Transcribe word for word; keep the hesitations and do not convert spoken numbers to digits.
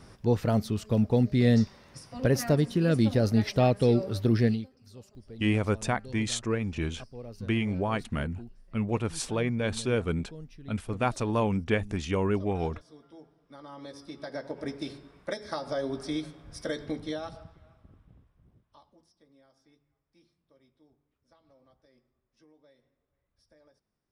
Vo francúzskom Compiègne predstavitelia víťazných štátov združených v zoskupení Ye have attacked these strangers, being white men, and would have slain their servant, and for that alone death is your reward.